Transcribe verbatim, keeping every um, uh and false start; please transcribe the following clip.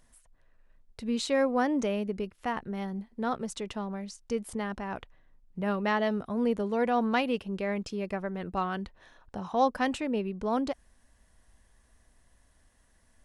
To be sure, one day the big fat man, not Mister Chalmers, did snap out, "No, madam, only the Lord Almighty can guarantee a government bond. The whole country may be blown to